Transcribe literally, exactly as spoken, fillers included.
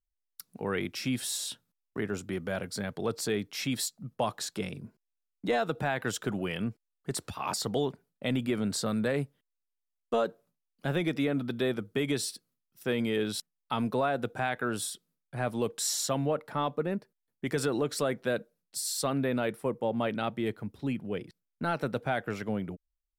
or a Chiefs, Raiders would be a bad example. Let's say Chiefs-Bucks game. Yeah, the Packers could win. It's possible any given Sunday. But I think at the end of the day, the biggest thing is I'm glad the Packers have looked somewhat competent because it looks like that Sunday Night Football might not be a complete waste. Not that the Packers are going to win,